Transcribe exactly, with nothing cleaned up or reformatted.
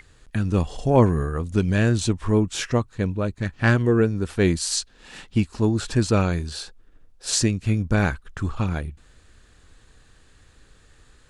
and the horror of the man's approach struck him like a hammer in the face. He closed his eyes, sinking back to hide.